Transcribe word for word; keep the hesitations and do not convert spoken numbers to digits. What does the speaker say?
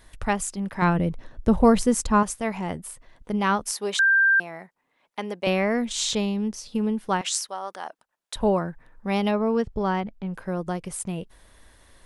pressed and crowded. The horses tossed their heads, the knout swished in the air, and the bare, shamed human flesh swelled up, tore, ran over with blood, and curled like a snake.